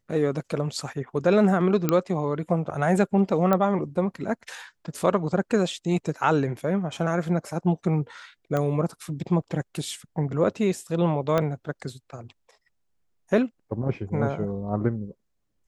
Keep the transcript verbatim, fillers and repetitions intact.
ايوه، ده الكلام الصحيح، وده اللي انا هعمله دلوقتي وهوريكم. انت- انا عايزك وانت وانا بعمل قدامك الاكل تتفرج وتركز عشان ايه تتعلم، فاهم؟ عشان عارف انك ساعات ممكن لو مراتك في البيت ما بتركزش، فكان دلوقتي استغل الموضوع انك تركز وتتعلم. حلو. طب ماشي ماشي، احنا علمني بقى.